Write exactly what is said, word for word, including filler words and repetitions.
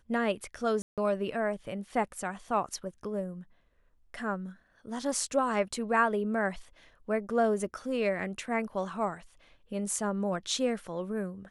Night closing o'er the earth infects our thoughts with gloom. Come, let us strive to rally mirth where glows a clear and tranquil hearth in some more cheerful room.